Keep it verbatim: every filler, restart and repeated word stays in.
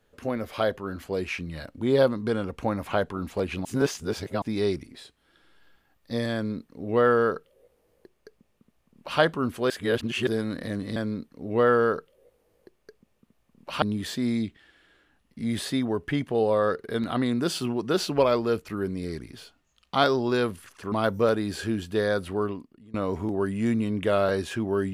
point of hyperinflation yet. We haven't been at a point of hyperinflation since this, this the eighties. And where hyperinflation and, and, and where you see you see where people are, and I mean, this is this is what I lived through in the eighties. I lived through my buddies whose dads were, you know, who were union guys, who were